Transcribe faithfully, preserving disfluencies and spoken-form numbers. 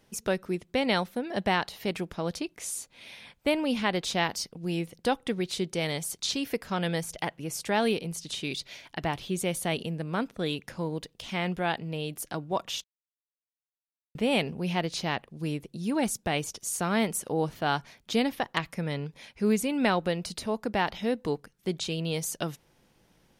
We spoke with Ben Eltham about federal politics. Then we had a chat with Doctor Richard Denniss, Chief Economist at the Australia Institute, about his essay in The Monthly called Canberra Needs a Watch. Then we had a chat with U S-based science author Jennifer Ackerman, who is in Melbourne to talk about her book, The Genius of...